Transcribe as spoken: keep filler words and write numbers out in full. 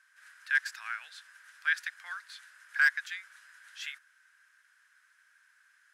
textiles, plastic parts, packaging, sheep.